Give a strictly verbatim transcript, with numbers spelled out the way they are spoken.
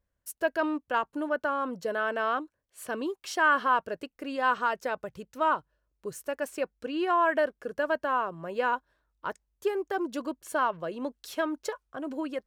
पुस्तकं प्राप्नुवतां जनानां समीक्षाः प्रतिक्रियाः च पठित्वा पुस्तकस्य प्रिआर्डर् कृतवता मया अत्यन्तं जुगुप्सा वैमुख्यं च अनुभूयत।